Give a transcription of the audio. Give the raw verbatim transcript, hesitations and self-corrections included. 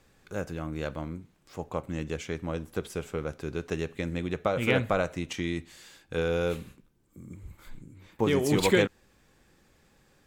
Lehet, hogy Angliában fog kapni egy esélyt, majd többször felvetődött. Egyébként még ugye pár, Paratici uh, pozícióba kerül.